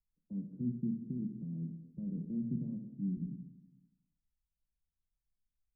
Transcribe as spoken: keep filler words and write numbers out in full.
are kosher certified by the Orthodox Jews.